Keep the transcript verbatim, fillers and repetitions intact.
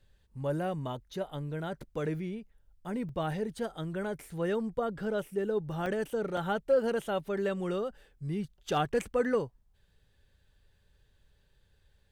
मला मागच्या अंगणात पडवी आणि बाहेरच्या अंगणात स्वयंपाकघर असलेलं भाड्याचं राहतं घर सापडल्यामुळं मी चाटच पडलो.